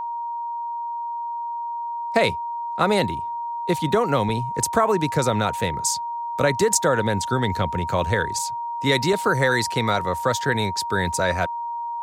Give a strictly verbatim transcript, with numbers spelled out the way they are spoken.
Hey, I'm Andy. If you don't know me, it's probably because I'm not famous. But I did start a men's grooming company called Harry's. The idea for Harry's came out of a frustrating experience I had